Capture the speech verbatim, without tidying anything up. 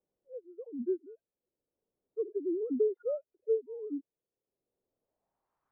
This is own business. Look at the one day cost.